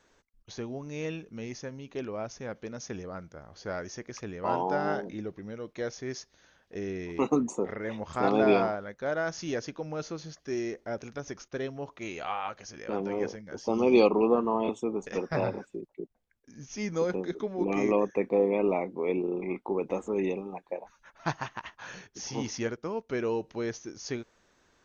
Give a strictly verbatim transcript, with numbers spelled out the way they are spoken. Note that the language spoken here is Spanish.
Según él, me dice a mí que lo hace apenas se levanta. O sea, dice que se levanta Oh, y lo primero que hace es eh, se, se remojar medio, la, la cara. Sí, así como esos este, atletas extremos que, ah, que se está levantan y medio, hacen está medio así. rudo, ¿no? Ese despertar, así que, Sí, que no, es, te- es como luego, que, luego te caiga la- el, el cubetazo de hielo en la cara. sí, cierto, pero pues